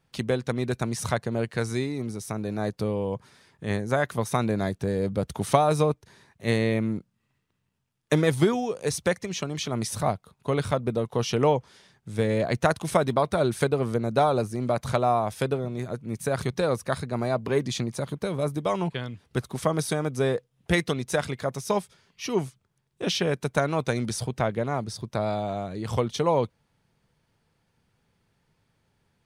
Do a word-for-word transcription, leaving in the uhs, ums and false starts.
קיבל תמיד את המשחק המרכזי, אם זה Sunday Night או... זה היה כבר Sunday Night בתקופה הזאת. הם הביאו אספקטים שונים של המשחק, כל אחד בדרכו שלו, והייתה תקופה, דיברת על פדרר ונדל, אז אם בהתחלה פדרר ניצח יותר, אז ככה גם היה בריידי שניצח יותר, ואז דיברנו, כן. בתקופה מסוימת זה פייטון ניצח לקראת הסוף, שוב, יש את הטענות, האם בזכות ההגנה, בזכות היכולת שלו,